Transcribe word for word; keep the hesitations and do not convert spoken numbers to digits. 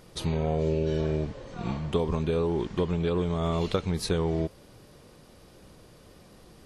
Smo u dobrom delu, dobrim delovima utakmice u